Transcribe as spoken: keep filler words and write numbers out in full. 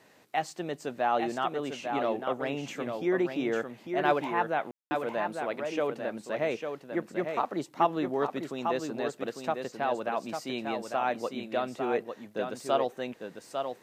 estimates of value, estimates not really, value, you know, a range from, you know, here, to here, from here and to I would here, have that I would for them so I can show it to them and say, hey, your, your property is probably worth between this and this, but it's tough to tell without me seeing the inside, what you've done to it, the subtle thing, the subtle